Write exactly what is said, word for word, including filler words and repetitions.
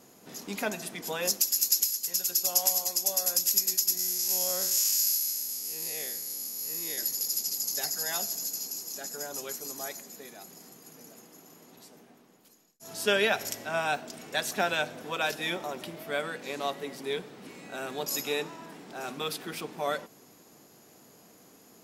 You can kind of just be playing into the song, one, two, three, four, in the air, in the air. Back around, back around away from the mic, fade out. So yeah, uh, that's kind of what I do on King Forever and All Things New. Uh, once again, uh, most crucial part